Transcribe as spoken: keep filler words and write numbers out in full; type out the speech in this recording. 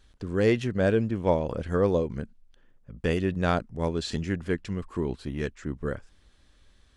The rage of Madame Duval at her elopement abated not while this injured victim of cruelty yet drew breath.